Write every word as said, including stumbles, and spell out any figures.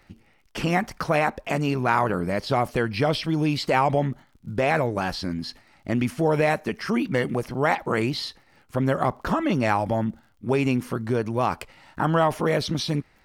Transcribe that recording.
Can't Clap Any Louder. That's off their just-released album, Battle Lessons. And before that, The Treatment with Rat Race from their upcoming album, Waiting for Good Luck. I'm Ralph Rasmussen.